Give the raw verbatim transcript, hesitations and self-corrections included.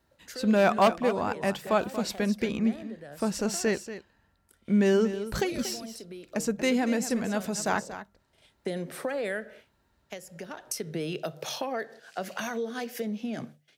Som når jeg oplever, at folk får spændt ben for sig selv med pris. Altså det her med simpelthen at få sagt, then prayer has got to be a part of our life in Him.